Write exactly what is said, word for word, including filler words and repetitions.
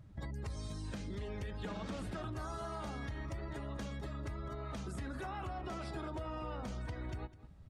Минмет ялгыздырна, зинһар адашдырма.